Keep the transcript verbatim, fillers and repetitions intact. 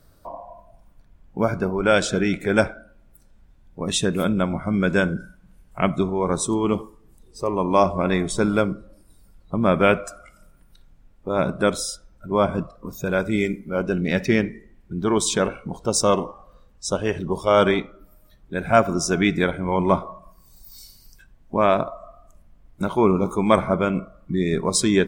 وحده لا شريك له، وأشهد أن محمدًا عبده ورسوله صلى الله عليه وسلم. أما بعد، فالدرس الواحد والثلاثين بعد المئتين من دروس شرح مختصر صحيح البخاري للحافظ الزبيدي رحمه الله. ونقول لكم مرحبا بوصية